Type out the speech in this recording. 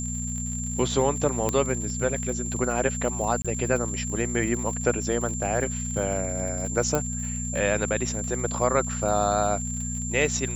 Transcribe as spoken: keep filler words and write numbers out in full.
بُص، هو أنت الموضوع بالنسبة لك لازم تكون عارف كام معادلة كده، أنا مش مُلِم بيهم أكتر زي ما أنت عارف آه، هندسة. آآ أنا بقى لي سنتين متخرّج، فناسي